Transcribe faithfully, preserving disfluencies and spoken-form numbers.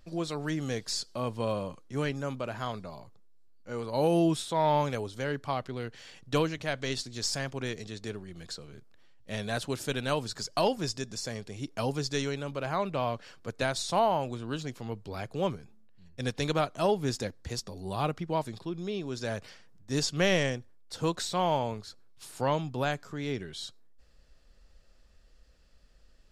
was a remix of uh You Ain't Nothing But a Hound Dog. It was an old song that was very popular. Doja Cat basically just sampled it and just did a remix of it. And that's what fit in Elvis, because Elvis did the same thing. He Elvis did You Ain't Nothing But a Hound Dog, but that song was originally from a black woman. And the thing about Elvis that pissed a lot of people off, including me, was that this man took songs from black creators